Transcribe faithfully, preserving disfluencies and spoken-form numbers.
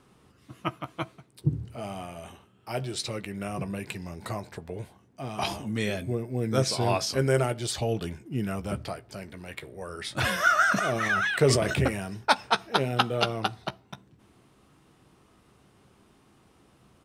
uh, I just hug him now to make him uncomfortable. Uh, oh man, when, when that's awesome. And then I just hold him, you know, that type thing to make it worse, because uh, I can. And um,